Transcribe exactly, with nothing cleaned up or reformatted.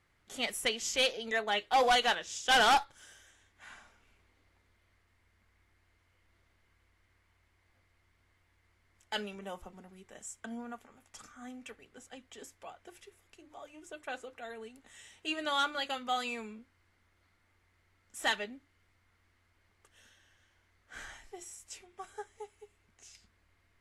can't say shit and you're like, oh, I gotta shut up. I don't even know if I'm gonna read this. I don't even know if I have time to read this. I just bought the two fucking volumes of Dress Up Darling. Even though I'm like on volume seven. This is too much.